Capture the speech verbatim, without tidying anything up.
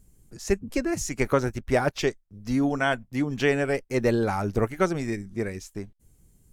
Se ti chiedessi che cosa ti piace di, una, di un genere e dell'altro, che cosa mi diresti?